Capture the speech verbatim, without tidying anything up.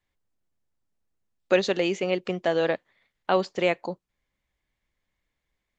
Por eso le dicen el pintador austriaco.